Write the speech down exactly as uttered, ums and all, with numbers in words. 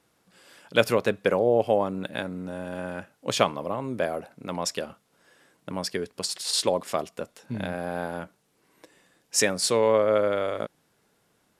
Eller jag tror att det är bra att ha en, en och känna varandra väl när man ska när man ska ut på slagfältet. Mm. Eh, sen så